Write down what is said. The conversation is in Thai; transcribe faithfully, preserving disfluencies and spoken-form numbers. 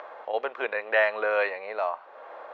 โอ้เป็นผื่นแดงๆเลยอย่างนี้เหรอ